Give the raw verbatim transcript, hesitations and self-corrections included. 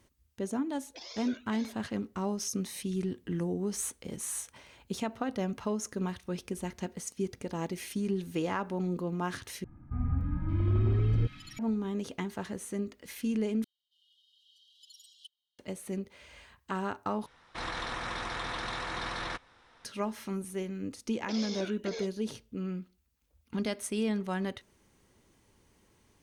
Besonders wenn einfach im Außen viel los ist. Ich habe heute einen Post gemacht, wo ich gesagt habe, es wird gerade viel Werbung gemacht. Für Werbung meine ich einfach, es sind viele Inf- es sind äh, auch betroffen sind, die anderen darüber berichten und erzählen wollen.